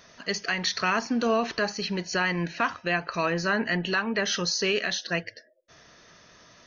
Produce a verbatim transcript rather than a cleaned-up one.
ist ein Straßendorf, das sich mit seinen Fachwerkhäusern entlang der Chaussee erstreckt.